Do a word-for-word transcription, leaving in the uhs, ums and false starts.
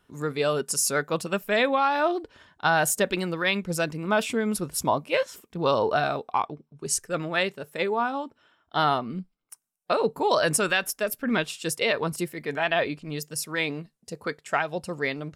reveal it's a circle to the Feywild. Uh, stepping in the ring, presenting the mushrooms with a small gift will uh, whisk them away to the Feywild. Um, oh, cool. And so that's that's pretty much just it. Once you figure that out, you can use this ring to quick travel to random